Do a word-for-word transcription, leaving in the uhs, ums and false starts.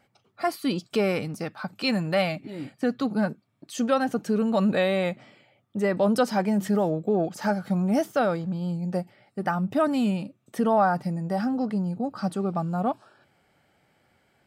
할 수 있게 이제 바뀌는데 음. 그래서 또 그냥 주변에서 들은 건데 이제 먼저 자기는 들어오고 자가 격리했어요 이미. 근데 남편이 들어와야 되는데 한국인이고 가족을 만나러